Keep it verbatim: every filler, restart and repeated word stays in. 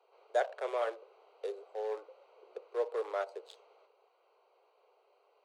That command is hold the proper message.